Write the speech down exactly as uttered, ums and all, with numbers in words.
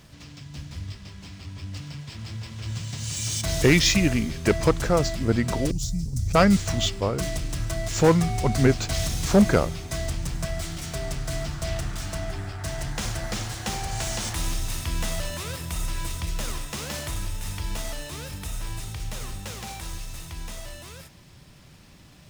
Ey Schiri, der Podcast über den großen und kleinen Fußball von und mit Funker.